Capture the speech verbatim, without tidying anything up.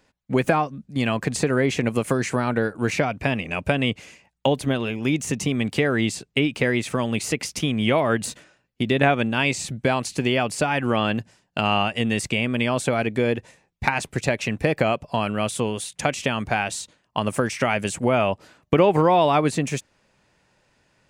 without, you know, consideration of the first rounder, Rashad Penny. Now, Penny ultimately leads the team in carries, eight carries for only sixteen yards. He did have a nice bounce to the outside run uh, in this game, and he also had a good pass protection pickup on Russell's touchdown pass on the first drive as well. But overall, I was interested.